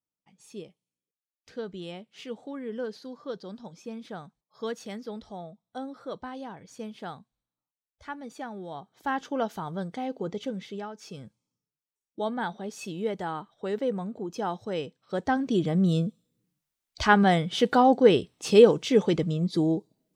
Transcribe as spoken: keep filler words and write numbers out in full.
感谢，特别是呼日勒苏赫总统先生和前总统恩赫巴亚尔先生，他们向我发出了访问该国的正式邀请。我满怀喜悦地回味蒙古教会和当地人民，他们是高贵且有智慧的民族，